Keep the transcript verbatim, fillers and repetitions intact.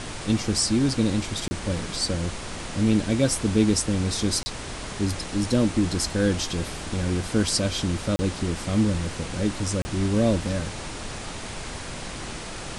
interests you is going to interest your players. So, I mean, I guess the biggest thing is just is, is don't be discouraged if, you know, your first session you felt like you were fumbling with it, right? Because, like, we were all there.